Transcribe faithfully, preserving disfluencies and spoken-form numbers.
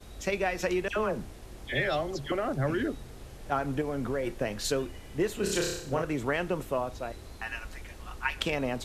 Hey guys, how you doing? Hey Alan, what's going on? How are you? I'm doing great, thanks. So this was just one of these random thoughts I, and I'm thinking, well, I can't answer